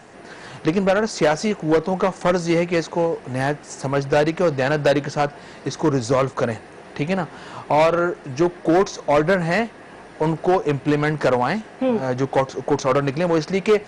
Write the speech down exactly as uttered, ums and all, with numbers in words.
लेकिन बहरहाल सियासी कुव्वतों का फ़र्ज़ ये है कि इसको नहायत समझदारी के और दयानतदारी के साथ इसको रिजॉल्व करें, ठीक है ना, और जो कोर्ट्स ऑर्डर हैं उनको इम्प्लीमेंट करवाएं। जो कोर्ट्स कोर्ट्स ऑर्डर निकले वो इसलिए कि